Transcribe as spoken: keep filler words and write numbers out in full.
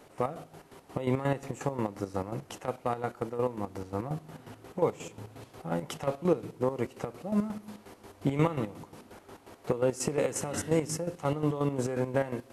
var. Ama iman etmiş olmadığı zaman, kitapla alakadar olmadığı zaman boş. Yani kitaplı, doğru kitaplı ama iman yok. Dolayısıyla esas neyse tanım da onun üzerinden